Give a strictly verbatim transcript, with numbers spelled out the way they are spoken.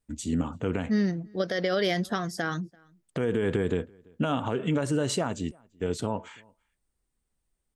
击嘛，对不对？嗯，我的榴莲创伤。对对对对，那好，应该是在下集的时候，